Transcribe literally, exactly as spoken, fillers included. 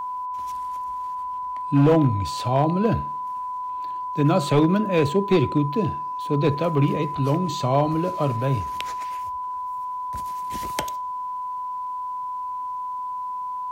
Langsamle. Denne salmen er så pirkute, så dette blir et langsamle arbeid.